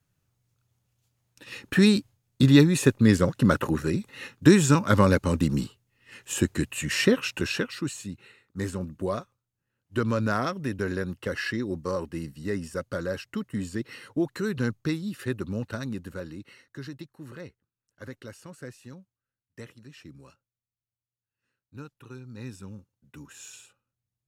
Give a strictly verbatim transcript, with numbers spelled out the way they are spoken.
Puis, il y a eu cette maison qui m'a trouvé, deux ans avant la pandémie. Ce que tu cherches te cherche aussi. Maison de bois, de monarde et de laine cachée au bord des vieilles Appalaches tout usées, au creux d'un pays fait de montagnes et de vallées que je découvrais avec la sensation d'arriver chez moi. Notre maison douce.